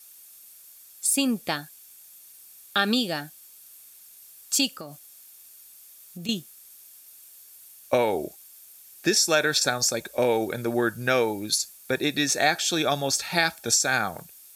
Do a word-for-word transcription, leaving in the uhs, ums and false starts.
cinta, amiga, chico, di. O. This letter sounds like O in the word nose, but it is actually almost half the sound.